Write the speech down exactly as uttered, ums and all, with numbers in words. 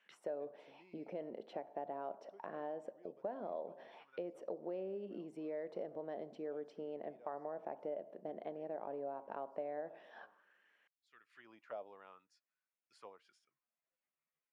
So you can check that out as well. It's way easier to implement into your routine and far more effective than any other audio app out there. Sort of freely travel around the solar system.